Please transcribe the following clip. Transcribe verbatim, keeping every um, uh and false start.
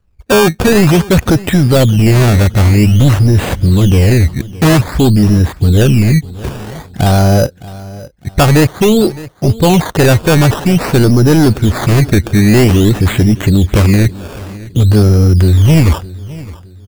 Ok, j'espère que tu vas bien. On va parler business model, info business model même. Euh, par défaut, on pense que l'informatique c'est le modèle le plus simple et le plus léger, c'est celui qui nous permet de, de vivre